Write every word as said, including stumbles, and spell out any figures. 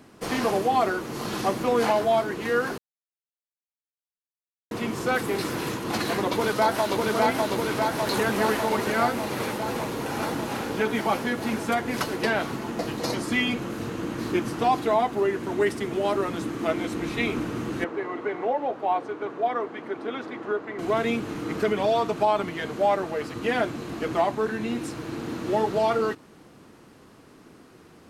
Feet of the water. I'm filling my water here. fifteen seconds. I'm gonna put it back on the put it back on the put it back on the again. Here we go again. Just about fifteen seconds again. As you can see, it stops our operator from wasting water on this on this machine. If it would have been normal faucet, the water would be continuously dripping, running, and coming all at the bottom again, waterways. Again, if the operator needs more water.